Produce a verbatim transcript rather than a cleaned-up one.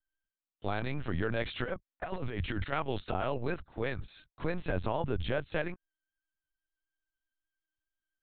Planning for your next trip? Elevate your travel style with Quince. Quince has all the jet-setting